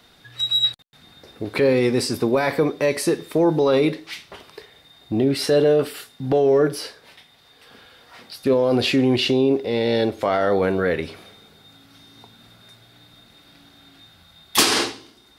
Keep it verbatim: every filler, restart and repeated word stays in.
Okay, this is the Wacom Exit four blade. New set of boards. Still on the shooting machine, and fire when ready.